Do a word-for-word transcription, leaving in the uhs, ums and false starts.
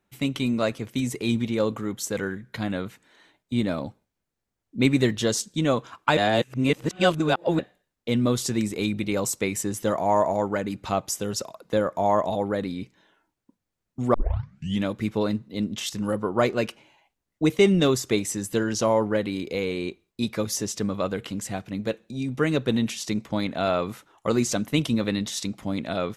thinking like if these A B D L groups that are kind of, you know, maybe they're just, you know, I in most of these A B D L spaces there are already pups. There's there are already, you know, people in, interested in rubber, right? Like within those spaces, there's already a ecosystem of other kinks happening. But you bring up an interesting point of, or at least I'm thinking of an interesting point of,